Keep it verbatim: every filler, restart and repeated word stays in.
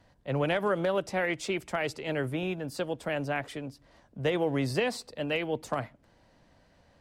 And whenever a military chief tries to intervene in civil transactions, they will resist and they will triumph.